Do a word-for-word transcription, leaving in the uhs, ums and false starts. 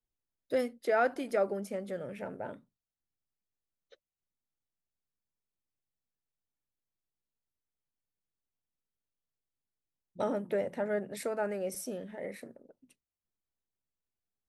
对，只要递交工签就能上班。嗯，对，他说收到那个信还是什么的。